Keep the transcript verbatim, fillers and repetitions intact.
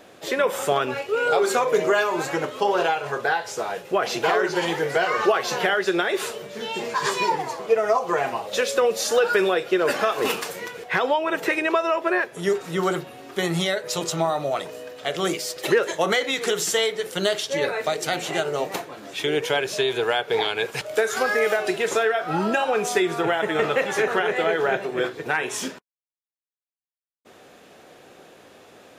She no fun. I was hoping Grandma was going to pull it out of her backside. Why? She that carries would have been even better. Why? She carries a knife? You don't know Grandma. Just don't slip and, like, you know, cut me. How long would it have taken your mother to open it? You you would have been here till tomorrow morning, at least. Really? Or maybe you could have saved it for next year by the time she got it open. She would have tried to save the wrapping on it. That's one thing about the gifts I wrap. No one saves the wrapping on the piece of crap that I wrap it with. Nice.